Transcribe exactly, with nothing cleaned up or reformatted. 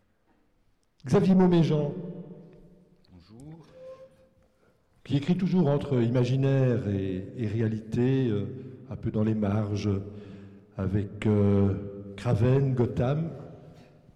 Xavier Mauméjean. Bonjour. Qui écrit toujours entre imaginaire et, et réalité, euh, un peu dans les marges, avec euh, Craven, Gotham,